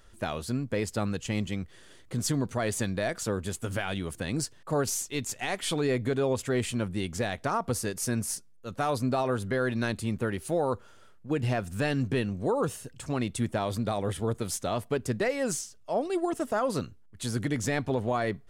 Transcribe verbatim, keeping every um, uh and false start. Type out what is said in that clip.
thousand based on the changing consumer price index or just the value of things. Of course, it's actually a good illustration of the exact opposite, since one thousand dollars buried in nineteen thirty-four would have then been worth twenty-two thousand dollars worth of stuff, but today is only worth one thousand dollars, which is a good example of why